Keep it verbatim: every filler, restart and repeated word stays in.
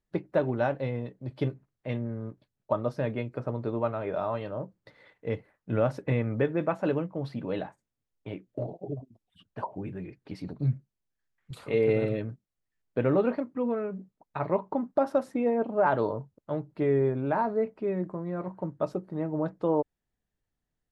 espectacular. Eh, es que en, cuando hacen aquí en Casa Ponte tú para Navidad, oye, ¿no? Eh, lo hace, en vez de pasas le ponen como ciruelas. Eh, oh, este juguito, qué exquisito. Eh, pero el otro ejemplo, con el arroz con pasas sí es raro. Aunque la vez que comí arroz con pasas tenía como estos